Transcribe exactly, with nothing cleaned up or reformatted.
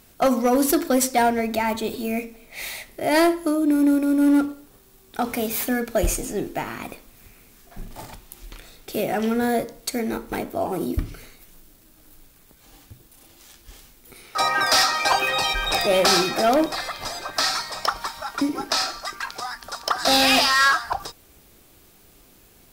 of Rosa placed down her gadget here. Uh, oh, no, no, no, no, no. Okay, third place isn't bad. Okay, I'm gonna turn up my volume. There we go. Uh,